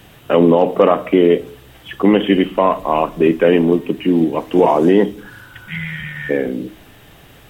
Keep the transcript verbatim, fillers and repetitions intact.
è un'opera che, siccome si rifà a dei temi molto più attuali, eh,